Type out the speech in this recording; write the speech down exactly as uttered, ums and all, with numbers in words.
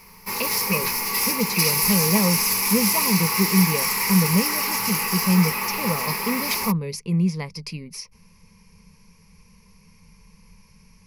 Exports, hitherto unparalleled, resounded through India, and the name of Latif became the terror of English commerce in these latitudes.